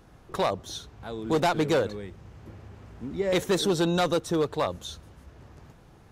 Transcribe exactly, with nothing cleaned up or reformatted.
clubs? Would that be good? Yeah. If this was another tour clubs?